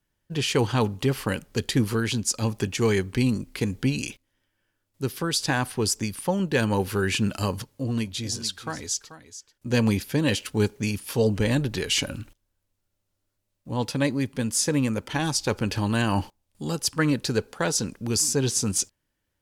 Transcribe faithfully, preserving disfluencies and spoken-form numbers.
to show how different the two versions of The Joy of Being can be. The first half was the phone demo version of Only Jesus, Only Christ. Jesus Christ. Then we finished with the full band edition. Well, tonight we've been sitting in the past up until now. Let's bring it to the present with Citizens.